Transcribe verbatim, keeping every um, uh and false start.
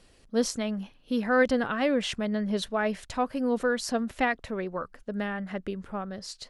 Listening, he heard an Irishman and his wife talking over some factory work the man had been promised.